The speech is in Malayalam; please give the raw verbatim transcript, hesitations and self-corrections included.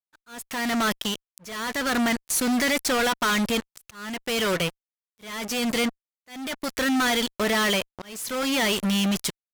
ആസ്ഥാനമാക്കി ജാതവർമ്മൻ സുന്ദരചോള പാണ്ഡ്യൻ സ്ഥാനപ്പേരോടെ രാജേന്ദ്രൻ തന്റെ പുത്രന്മാരിൽ ഒരാളെ വൈസ്രോയിയായി നിയമിച്ചു.